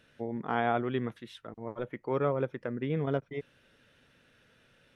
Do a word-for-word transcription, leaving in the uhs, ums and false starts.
وقالوا لي ما فيش بقى، ولا في كورة ولا في تمرين ولا في